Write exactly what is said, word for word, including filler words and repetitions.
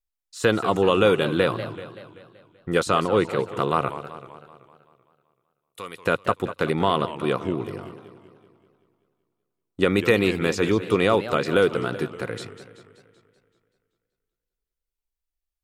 Sen avulla löydän Leon ja saan oikeutta Laralle. Toimittaja taputteli maalattuja huuliaan. Ja miten ihmeessä juttuni auttaisi löytämään tyttäresi?